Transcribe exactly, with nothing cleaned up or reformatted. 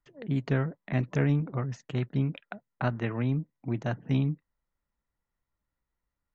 either entering or escaping at the rim with a thin